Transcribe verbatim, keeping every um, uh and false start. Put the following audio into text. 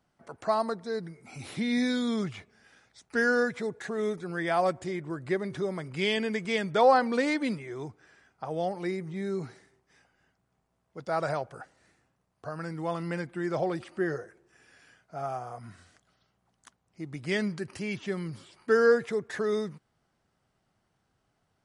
Promises, huge spiritual truths and realities were given to him again and again. Though I'm leaving you, I won't leave you without a helper. Permanent dwelling ministry of the Holy Spirit. Um, he begins to teach him spiritual truths.